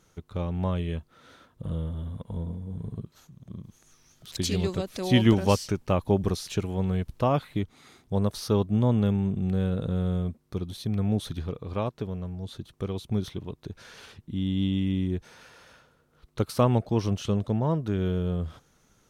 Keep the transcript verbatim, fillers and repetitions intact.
яка має е, скажімо, втілювати, втілювати образ. Так, образ червоної птахи, вона все одно не, не, передусім не мусить грати, вона мусить переосмислювати. І так само кожен член команди